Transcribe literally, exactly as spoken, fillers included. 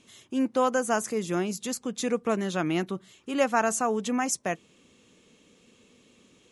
em todas as regiões, discutir o planejamento e levar a saúde mais perto.